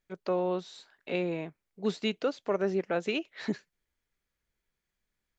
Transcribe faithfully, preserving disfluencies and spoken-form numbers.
ciertos eh, gustitos, por decirlo así.